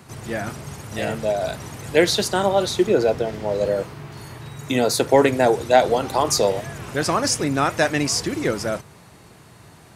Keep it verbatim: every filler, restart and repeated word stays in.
Yeah. Yeah. And uh, there's just not a lot of studios out there anymore that are, you know, supporting that that one console. There's honestly not that many studios out there.